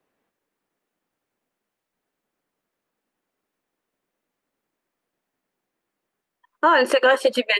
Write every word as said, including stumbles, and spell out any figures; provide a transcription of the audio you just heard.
Olha, você gosta de ver